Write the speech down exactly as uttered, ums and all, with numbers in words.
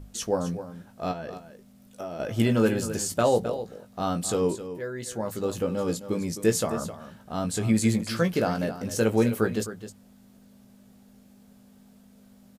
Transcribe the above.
Swarm, uh, uh, he didn't know that it was dispellable. Um, so Fairy Swarm, for those who don't know, is Bumi's disarm. Um, so he was using Trinket on it instead of waiting for a dis